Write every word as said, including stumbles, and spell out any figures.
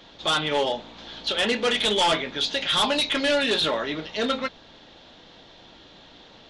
Espanol. So anybody can log in. Because think how many communities there are, even immigrant